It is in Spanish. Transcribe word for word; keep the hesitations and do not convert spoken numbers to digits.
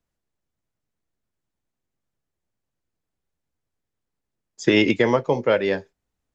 Sí, ¿y qué más compraría?